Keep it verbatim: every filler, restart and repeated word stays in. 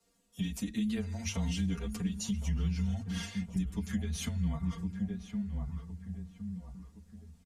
Il était également chargé de la politique du logement des populations noires.